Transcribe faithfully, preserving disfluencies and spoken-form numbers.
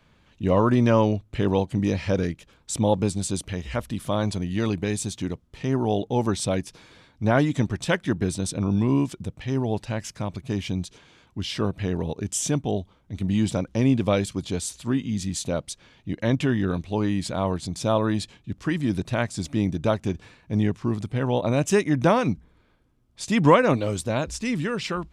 You already know payroll can be a headache. Small businesses pay hefty fines on a yearly basis due to payroll oversights. Now you can protect your business and remove the payroll tax complications with SurePayroll. It's simple and can be used on any device with just three easy steps. You enter your employees' hours and salaries, you preview the taxes being deducted, and you approve the payroll, and that's it. You're done. Steve Broido knows that. Steve, you're a Sure